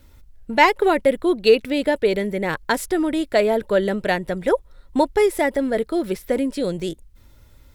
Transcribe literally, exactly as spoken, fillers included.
బ్యాక్వాటర్కు గేట్వేగా పేరొందిన అష్టముడి కయాల్ కొల్లం ప్రాంతంలో ముప్పై శాతం వరకు విస్తరించి ఉంది.